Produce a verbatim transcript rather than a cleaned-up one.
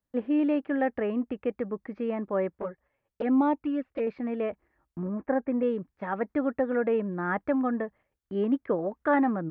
ഡൽഹിയിലേക്കുള്ള train ticket book ചെയ്യാൻ പോയപ്പോൾ M R T S സ്റ്റേഷനിലെ മൂത്രത്തിന്റെയും ചവറ്റുകുട്ടകളുടെയും നാറ്റം കൊണ്ട് എനിക്ക് ഓക്കാനം വന്നു.